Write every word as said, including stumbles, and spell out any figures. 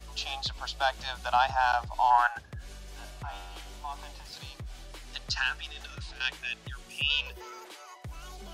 change the perspective that I have on the idea of authenticity and tapping into the fact that your pain